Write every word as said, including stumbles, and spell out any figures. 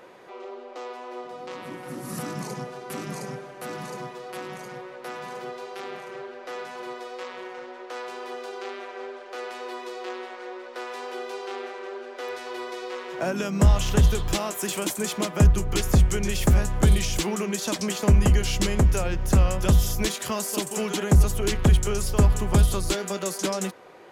L M A, schlechte Parts, ich weiß nicht mal wer du bist. Ich bin nicht fett, bin ich schwul und ich hab mich noch nie geschminkt, Alter. Das ist nicht krass, obwohl du denkst, dass du eklig bist. Doch du weißt doch selber, dass gar nicht